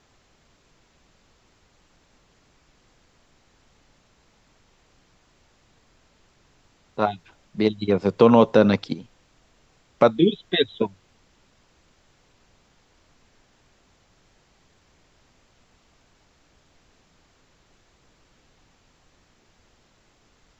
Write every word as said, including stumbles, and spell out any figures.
Tá, beleza, eu tô anotando aqui. Para duas pessoas.